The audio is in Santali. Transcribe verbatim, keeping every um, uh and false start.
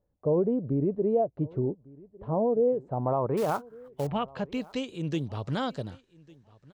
ᱠᱟᱹᱣᱰᱤ ᱵᱤᱨᱤᱫ ᱨᱮᱭᱟᱜ ᱠᱤᱪᱷᱩ ᱴᱷᱟᱶ ᱨᱮ ᱥᱟᱢᱲᱟᱣ ᱨᱮᱭᱟᱜ ᱚᱵᱷᱟᱵ ᱠᱷᱟᱹᱛᱤᱨ ᱛᱮ ᱤᱧ ᱫᱩᱧ ᱵᱷᱟᱵᱽᱱᱟ ᱟᱠᱟᱱᱟ ᱾